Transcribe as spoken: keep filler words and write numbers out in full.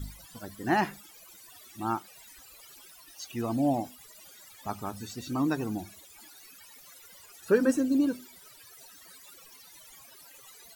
とか言ってね。まあ、地球はもう爆発してしまうんだけども、そういう目線で見る。